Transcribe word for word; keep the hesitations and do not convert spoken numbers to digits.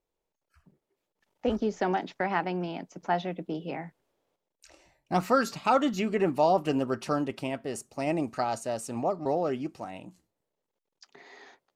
Thank you so much for having me. It's a pleasure to be here. Now, first, how did you get involved in the return to campus planning process, and what role are you playing?